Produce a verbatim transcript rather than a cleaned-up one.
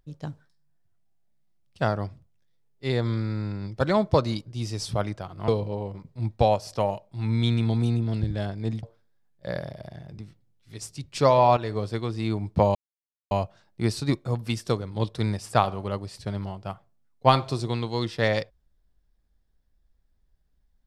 vita. Chiaro. Ehm, parliamo un po' di, di sessualità, no? Io un po' sto un minimo minimo nel, nel eh, di vesticciole, cose così, un po' di questo tipo. Ho visto che è molto innestato quella questione moda. Quanto secondo voi c'è